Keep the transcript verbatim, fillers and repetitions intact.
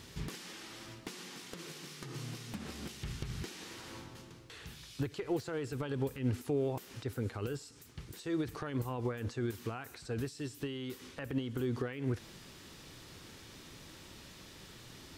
The kit also is available in four different colours, two with chrome hardware and two with black. So this is the ebony blue grain with